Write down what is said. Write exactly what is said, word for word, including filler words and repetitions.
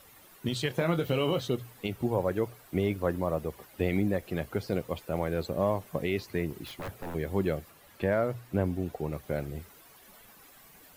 Nincs értelme, de felolvasod? Én puha vagyok, még vagy maradok. De én mindenkinek köszönök, aztán majd ez a alfa észlény is megtanulja, hogyan kell nem bunkónak lenni.